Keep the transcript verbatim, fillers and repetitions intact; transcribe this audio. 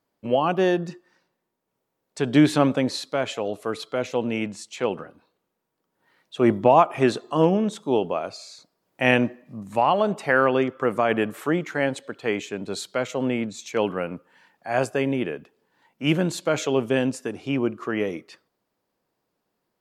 wanted to do something special for special needs children. So he bought his own school bus and voluntarily provided free transportation to special needs children as they needed, even special events that he would create.